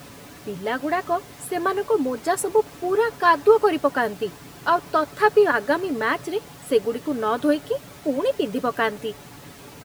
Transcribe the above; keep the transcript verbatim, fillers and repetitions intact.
पिला गुड़ाक सेमानको मोजा सब पूरा कादुआ करि पकांती आ तथापि आगामी मैच रे से गुडी को न धोइकी पुणी पिंधि पकांती।